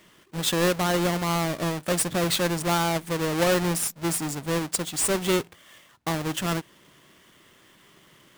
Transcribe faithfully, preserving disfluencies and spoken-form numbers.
Make sure everybody on my uh, Facebook page share this live for the awareness. This is a very touchy subject. Uh, they're trying to